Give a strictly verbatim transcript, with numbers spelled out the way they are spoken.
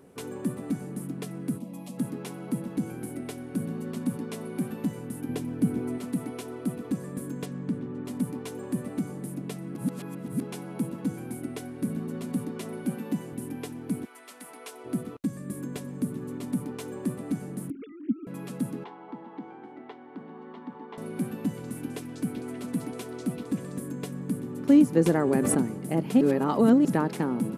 Please visit our website at hey at dot com.